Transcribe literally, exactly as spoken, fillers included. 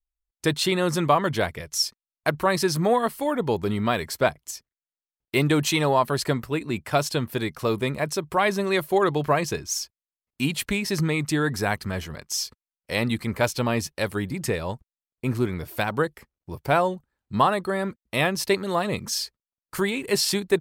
to chinos and bomber jackets at prices more affordable than you might expect. Indochino offers completely custom-fitted clothing at surprisingly affordable prices. Each piece is made to your exact measurements, and you can customize every detail, including the fabric, lapel, monogram, and statement linings. Create a suit that